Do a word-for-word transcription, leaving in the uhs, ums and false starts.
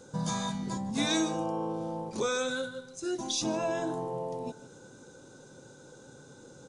You were the child.